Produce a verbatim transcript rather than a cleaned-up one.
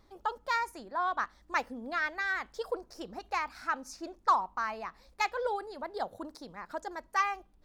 ต้องแก้สี่รอบอะหมายถึงงานหน้าที่คุณขิมให้แกทำชิ้นต่อไปอะแกก็รู้นี่ว่าเดี๋ยวคุณขิมอะเขาจะมาแจ้ง